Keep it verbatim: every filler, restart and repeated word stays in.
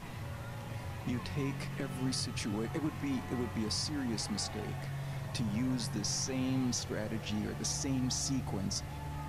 You take every situation. It would be it would be a serious mistake to use the same strategy or the same sequence